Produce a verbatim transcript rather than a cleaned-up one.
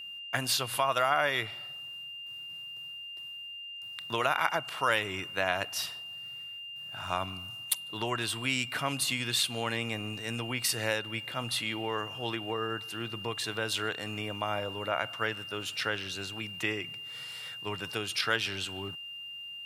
And so, Father, I, Lord, I, I pray that, um, Lord, as we come to you this morning and in the weeks ahead, we come to your holy word through the books of Ezra and Nehemiah. Lord, I pray that those treasures, as we dig, Lord, that those treasures would